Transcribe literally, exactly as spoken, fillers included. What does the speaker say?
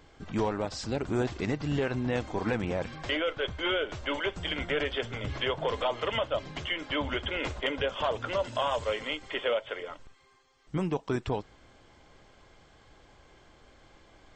Ýolbaşçylar öz ene dillerinde gurulameýär. Egerde öz döwlet diliniň derejesini ýokary galdyrmasam, bütün döwletiň hemde halkyň awraýyny teşew açyrýar. ming dokuz yüz